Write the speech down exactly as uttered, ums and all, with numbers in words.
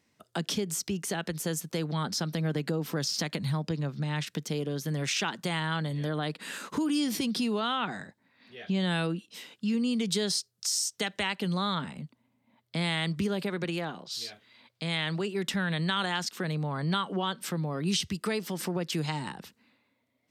a kid speaks up and says that they want something, or they go for a second helping of mashed potatoes and they're shot down and yeah. they're like, who do you think you are? Yeah. You know, you need to just step back in line and be like everybody else yeah. and wait your turn and not ask for any more and not want for more. You should be grateful for what you have.